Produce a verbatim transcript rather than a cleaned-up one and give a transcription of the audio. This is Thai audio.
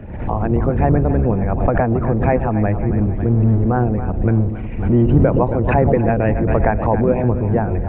อ๋ออันนี้คนไข้ไม่ต้องเป็นห่วงนะครับประกันที่คนไข้ทำไว้คือมันมันดีมากเลยครับมันดีที่แบบว่าคนไข้เป็นอะไรคือประกัน cover ให้หมดทุกอย่างเลย